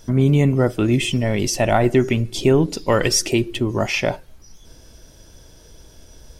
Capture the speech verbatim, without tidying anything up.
Armenian revolutionaries had either been killed or escaped to Russia.